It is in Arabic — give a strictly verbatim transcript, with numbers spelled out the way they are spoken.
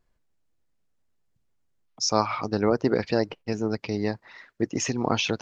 صح، دلوقتي بقى في أجهزة ذكية بتقيس المؤشرات